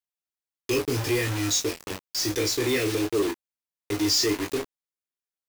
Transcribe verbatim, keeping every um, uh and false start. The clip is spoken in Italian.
Dopo un triennio in Svezia si trasferì al Lohol ed in seguito